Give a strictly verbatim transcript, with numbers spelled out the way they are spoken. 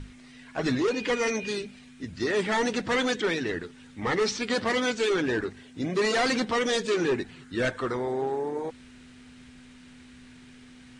అది లేదు కదానికి ఈ దేహానికి పరిమితం లేడు, మనస్సుకి పరిమితం లేడు, ఇంద్రియాలకి పరిమితం లేడు, ఎక్కడో